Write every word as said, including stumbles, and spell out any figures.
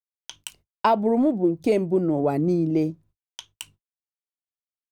Agbụrụ m bụ nke mbụ n'ụwa niile.